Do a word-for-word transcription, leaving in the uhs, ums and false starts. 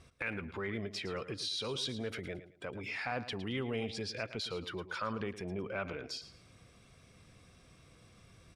and the Brady material is so significant that we had to rearrange this episode to accommodate the new evidence.